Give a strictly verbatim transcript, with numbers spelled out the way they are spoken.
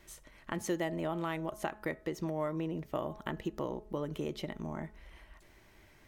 And so then the online WhatsApp group is more meaningful and people will engage in it more.